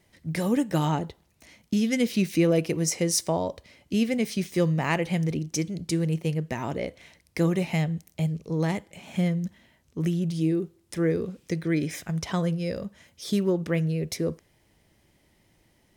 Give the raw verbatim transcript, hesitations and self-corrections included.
Go to God. Even if you feel like it was his fault, even if you feel mad at him that he didn't do anything about it, go to him and let him lead you through the grief. I'm telling you, he will bring you to a